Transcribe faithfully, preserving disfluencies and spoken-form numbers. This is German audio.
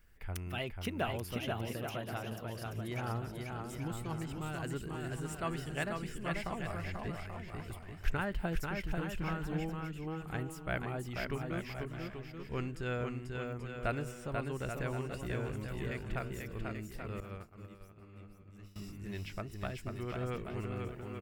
Kann, Weil kann Kinderhaus wahrscheinlich seit zwei Tagen, zwei Tagen. Ja, ja, es muss noch nicht mal, also es ist, glaube ich, relativ überschaubar. Knallt halt knallt mal so ein, zweimal die Stunde und dann ist es aber so, dass der Hund hier im Viereck tanzt und am liebsten in den Schwanz beißen würde und